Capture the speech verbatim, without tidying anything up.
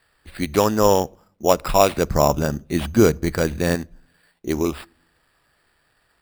if you don't know what caused the problem, is good, because then it will